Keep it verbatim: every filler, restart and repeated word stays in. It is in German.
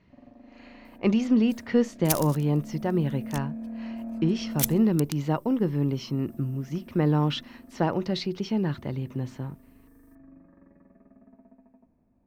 In diesem Lied küsst der Orient Südamerika. Ich verbinde mit dieser ungewöhnlichen Musikmelange zwei unterschiedliche Nachterlebnisse.